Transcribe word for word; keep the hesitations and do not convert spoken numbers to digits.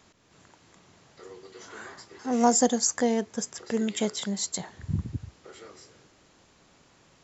лазаревское достопримечательности